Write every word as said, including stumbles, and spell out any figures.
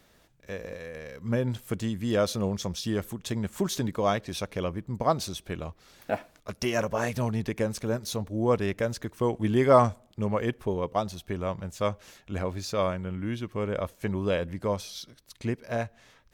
Men fordi vi er sådan nogen, som siger fu- tingene fuldstændig korrekt, så kalder vi dem brændselspiller. Ja. Og det er der bare ikke nogen i det ganske land, som bruger det. Er ganske få. Vi ligger nummer et på brændselspillere, men så laver vi så en analyse på det og finder ud af, at vi går glip af